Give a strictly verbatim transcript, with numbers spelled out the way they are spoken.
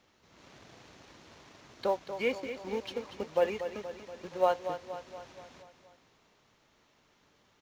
топ десять лучших футболистов в двадцать